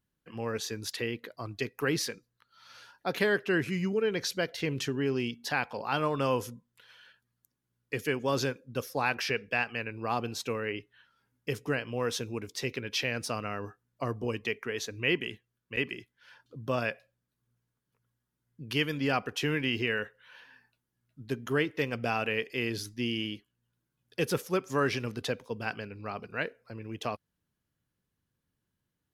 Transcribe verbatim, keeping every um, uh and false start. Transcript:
Morrison's take on Dick Grayson, a character who you wouldn't expect him to really tackle. I don't know if if it wasn't the flagship Batman and Robin story, if Grant Morrison would have taken a chance on our, our boy Dick Grayson. Maybe, maybe. But given the opportunity here, the great thing about it is the it's a flip version of the typical Batman and Robin, right? I mean, we talk